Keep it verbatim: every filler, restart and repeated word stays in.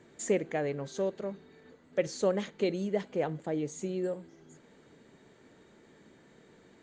cerca de nosotros, personas queridas que han fallecido.